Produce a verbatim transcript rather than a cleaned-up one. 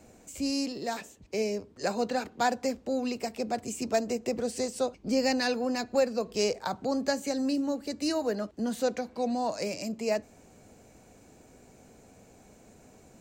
Si las, eh, las otras partes públicas que participan de este proceso llegan a algún acuerdo que apunta hacia el mismo objetivo, bueno, nosotros como eh, entidad